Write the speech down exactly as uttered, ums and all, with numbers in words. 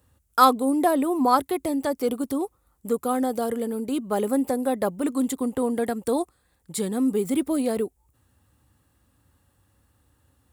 ఆ గూండాలు మార్కెట్టంతా తిరుగుతూ దుకాణదారుల నుండి బలవంతంగా డబ్బులు గుంజుకుంటూ ఉండటంతో జనం బెదిరిపోయారు.